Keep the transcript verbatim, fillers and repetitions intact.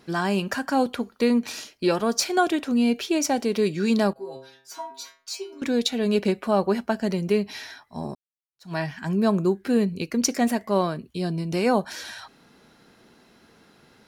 라인, 카카오톡 등 여러 채널을 통해 피해자들을 유인하고 성착취물을 촬영해 배포하고 협박하는 등 어, 정말 악명 높은 이 끔찍한 사건이었는데요.